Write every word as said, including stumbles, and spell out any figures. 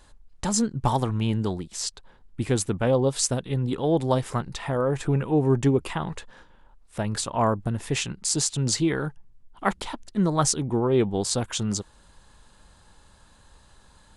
doesn't bother me in the least, because the bailiffs that in the old life lent terror to an overdue account, thanks to our beneficent systems here, are kept in the less agreeable sections.